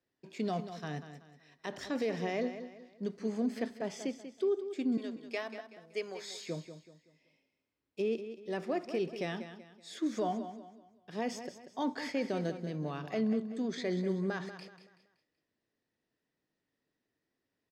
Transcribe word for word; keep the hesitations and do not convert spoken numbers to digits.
est une empreinte. À travers elle, nous pouvons faire passer toute une gamme d'émotions. Et la voix de quelqu'un, souvent, reste ancrée dans notre mémoire. Elle nous touche, elle nous marque.